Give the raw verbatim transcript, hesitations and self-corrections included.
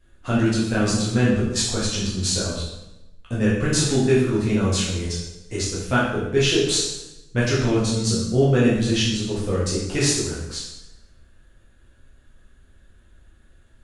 Hundreds of thousands of men put this question to themselves, and their principal difficulty in answering it is the fact that bishops, metropolitans, and all men in positions of authority kiss the ranks.